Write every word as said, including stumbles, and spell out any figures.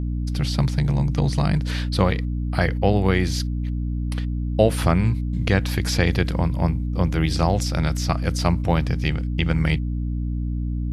or something along those lines. So I, I always often get fixated on, on, on the results, and at some, at some point it even, even made